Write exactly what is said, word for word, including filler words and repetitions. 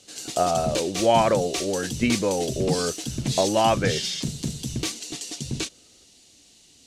uh, Waddle or Debo or Olave.